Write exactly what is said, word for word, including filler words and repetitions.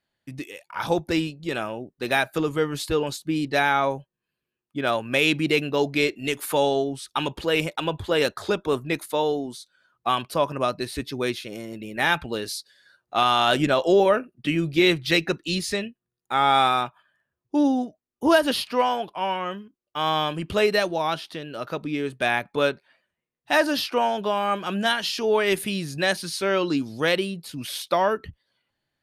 I hope they, you know, they got Phillip Rivers still on speed dial. You know, maybe they can go get Nick Foles. I'm gonna play. I'm gonna play a clip of Nick Foles um, talking about this situation in Indianapolis. Uh, you know, or do you give Jacob Eason, uh, who who has a strong arm? Um, he played at Washington a couple years back, but has a strong arm. I'm not sure if he's necessarily ready to start.